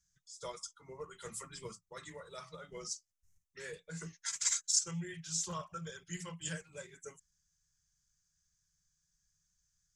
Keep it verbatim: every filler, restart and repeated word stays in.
starts to come over to confront us. He goes, Waggy, what are you laughing at? I goes, mate, somebody just slapped a bit of beef up your head like it's a